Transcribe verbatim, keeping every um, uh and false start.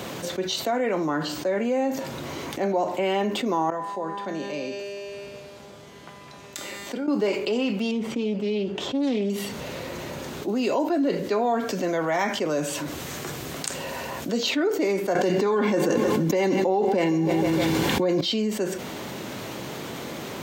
which started on March thirtieth and will end tomorrow, four twenty-eight. Through the A B C D keys, we open the door to the miraculous. The truth is that the door has been open when Jesus